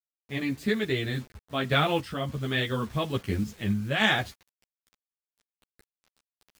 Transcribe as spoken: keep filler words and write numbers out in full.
and intimidated by Donald Trump and the MAGA Republicans, and that